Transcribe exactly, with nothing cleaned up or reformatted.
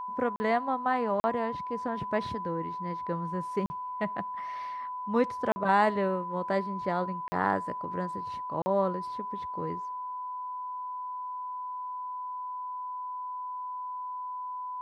O problema maior, eu acho que são os bastidores, né? Digamos assim. Muito trabalho, montagem de aula em casa, cobrança de escola, esse tipo de coisa.